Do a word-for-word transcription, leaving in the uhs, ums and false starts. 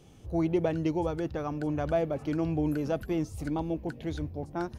Koide bandeko babeta kambunda baye bakeno mbunda eza pe instrument moko très important